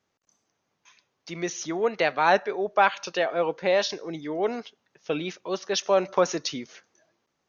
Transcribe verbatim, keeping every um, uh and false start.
Die Mission der Wahlbeobachter der Europäischen Union verlief ausgesprochen positiv.